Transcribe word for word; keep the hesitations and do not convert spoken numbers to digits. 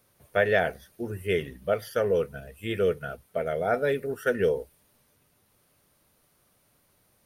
Pallars, Urgell, Barcelona, Girona, Peralada i Rosselló.